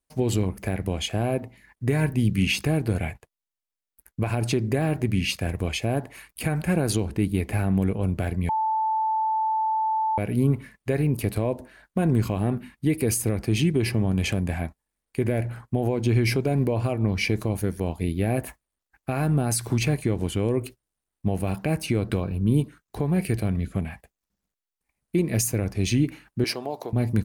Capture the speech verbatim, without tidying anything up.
بزرگتر باشد دردی بیشتر دارد و هرچه درد بیشتر باشد کمتر از عهده تحمل آن برمی‌آید. بر این در این کتاب من می‌خواهم یک استراتژی به شما نشان دهم که در مواجهه شدن با هر نوع شکاف واقعیت، اعم از کوچک یا بزرگ، موقت یا دائمی کمکتان می‌کند. این استراتژی به شما کمک می‌کند